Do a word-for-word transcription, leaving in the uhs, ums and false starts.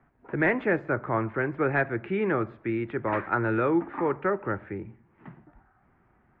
The Manchester conference will have a keynote speech about analog photography.